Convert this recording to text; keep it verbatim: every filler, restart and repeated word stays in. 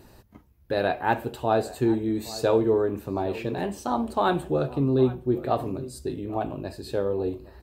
better advertise to you, sell your information, and sometimes work in league with governments that you might not necessarily